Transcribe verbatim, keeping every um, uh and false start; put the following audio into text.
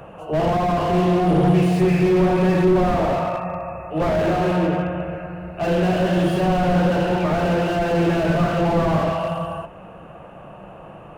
وراقبوه بالسر والنجوى واعلموا أن أجسادكم على النار لا تقوى.